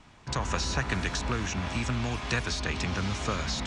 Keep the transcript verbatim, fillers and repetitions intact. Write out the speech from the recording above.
Set off a second explosion even more devastating than the first.